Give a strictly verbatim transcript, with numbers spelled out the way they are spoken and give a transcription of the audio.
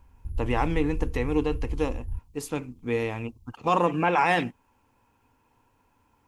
طب يا عم اللي انت بتعمله ده انت كده اسمك ب- يعني بتخرب مال عام.